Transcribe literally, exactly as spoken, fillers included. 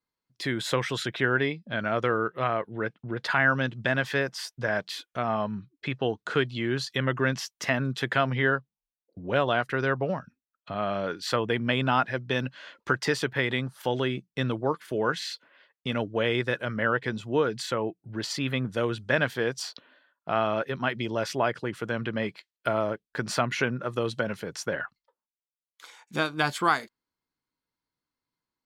to Social Security and other uh, re- retirement benefits that um, people could use. Immigrants tend to come here well after they're born. Uh, so they may not have been participating fully in the workforce in a way that Americans would. So receiving those benefits, uh, it might be less likely for them to make uh, consumption of those benefits there. That, that's right.